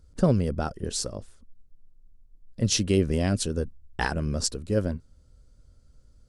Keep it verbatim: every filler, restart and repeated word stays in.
Tell me about yourself." And she gave the answer that Adam must have given.